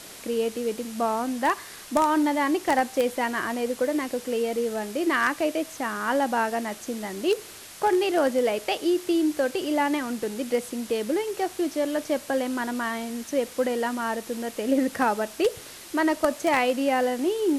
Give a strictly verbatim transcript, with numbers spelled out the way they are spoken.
Creativity బాగుందా బాగున్నదా అని ఖరాబ్ చేశానా అనేది కూడా నాకు క్లియర్ ఇవ్వండి. నాకైతే చాలా బాగా నచ్చిందండి. కొన్ని రోజులైతే ఈ థీమ్ తోటి ఇలానే ఉంటుంది డ్రెస్సింగ్ టేబుల్. ఇంకా ఫ్యూచర్లో చెప్పలేం, మన మైండ్స్ ఎప్పుడు ఎలా మారుతుందో తెలియదు కాబట్టి మనకు వచ్చే ఐడియాలని